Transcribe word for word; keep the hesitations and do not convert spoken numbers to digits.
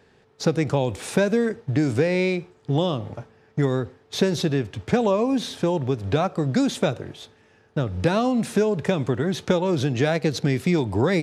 something called feather duvet lung. You're sensitive to pillows filled with duck or goose feathers. Now, down-filled comforters, pillows, and jackets may feel great